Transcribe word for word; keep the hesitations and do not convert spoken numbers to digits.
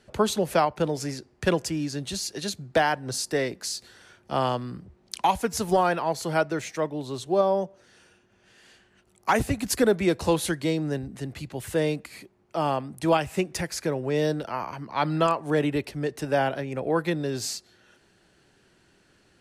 personal foul penalties, penalties, and just just bad mistakes. Um, offensive line also had their struggles as well. I think it's going to be a closer game than than people think. Um, do I think Tech's going to win? I'm I'm not ready to commit to that. You know, Oregon is